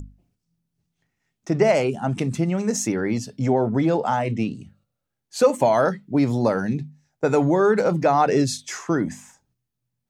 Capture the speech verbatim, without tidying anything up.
Today, I'm continuing the series, Your Real I D. So far, we've learned that the Word of God is truth.